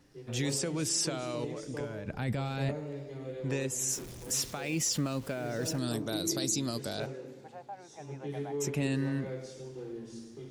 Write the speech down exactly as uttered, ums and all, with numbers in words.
Juice was so good. I got this spiced mocha or something like that. Spicy mocha. Mexican